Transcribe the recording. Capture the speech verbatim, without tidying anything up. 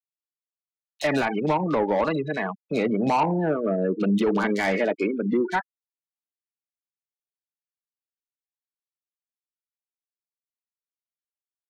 Em làm những món đồ gỗ nó như thế nào? Nghĩa những món mà mình dùng hàng ngày hay là kiểu mình điêu khắc?